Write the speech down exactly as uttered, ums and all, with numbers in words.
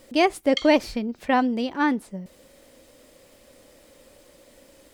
Guess the question from the answer.